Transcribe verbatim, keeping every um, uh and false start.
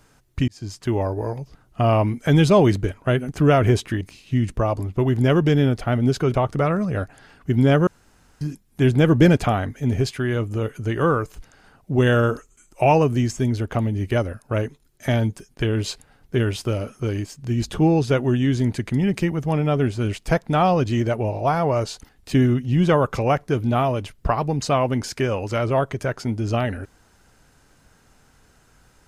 pieces to our world. Um, and there's always been, right, throughout history, huge problems. But we've never been in a time, and this goes talked about earlier, we've never, there's never been a time in the history of the, the earth where all of these things are coming together, right? And there's there's the, the these tools that we're using to communicate with one another. There's technology that will allow us to use our collective knowledge, problem-solving skills as architects and designers